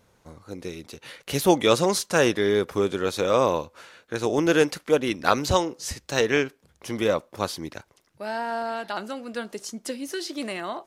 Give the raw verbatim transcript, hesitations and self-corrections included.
어, 근데 이제 계속 여성 스타일을 보여드려서요. 그래서 오늘은 특별히 남성 스타일을 준비해 보았습니다. 와, 남성분들한테 진짜 희소식이네요.